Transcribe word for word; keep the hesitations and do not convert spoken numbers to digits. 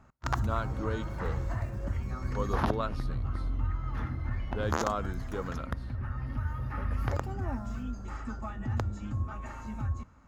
not grateful for the blessings that God has given us.